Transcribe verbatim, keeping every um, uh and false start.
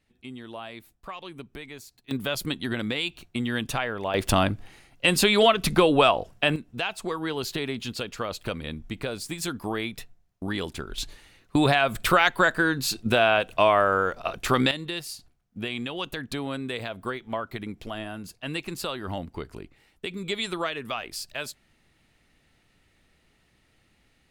in your life, probably the biggest investment you're going to make in your entire lifetime. And so you want it to go well. And that's where Real Estate Agents I Trust come in, because these are great realtors who have track records that are uh, tremendous. They know what they're doing. They have great marketing plans, and they can sell your home quickly. They can give you the right advice. As